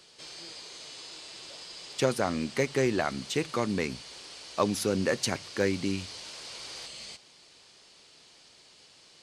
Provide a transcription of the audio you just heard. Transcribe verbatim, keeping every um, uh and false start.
Cho rằng cái cây làm chết con mình, ông Xuân đã chặt cây đi.